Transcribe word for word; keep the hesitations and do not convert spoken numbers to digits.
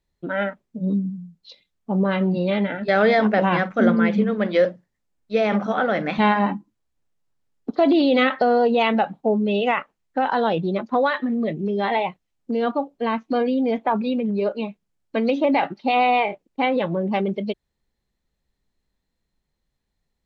มากอืมประมาณนี้นะแล้วอย่างแบบหลักเนี้ยผๆอืมลไม้ที่นู่นมันเยอะแยมเขาอร่อยไหมใช่ ก็ดีนะเออแยมแบบโฮมเมดอ่ะก็อร่อยดีนะเพราะว่ามันเหมือนเนื้ออะไรอ่ะเนื้อพวกราสเบอร์รี่เนื้อสตรอเบอรี่มันเยอะไงมันไม่ใช่แบบแค่แค่อย่างเมืองไทยมันจะเป็น